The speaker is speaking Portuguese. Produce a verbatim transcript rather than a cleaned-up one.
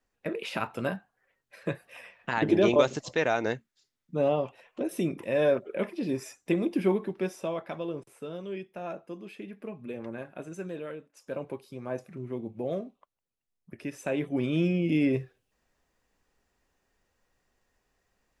é meio chato, né? Ah, Eu queria ninguém falar. gosta de esperar, né? Não, mas assim, é, é o que eu te disse. Tem muito jogo que o pessoal acaba lançando e tá todo cheio de problema, né? Às vezes é melhor esperar um pouquinho mais pra um jogo bom do que sair ruim e.